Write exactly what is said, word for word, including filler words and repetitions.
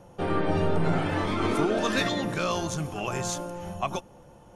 For all the little girls and boys, I've got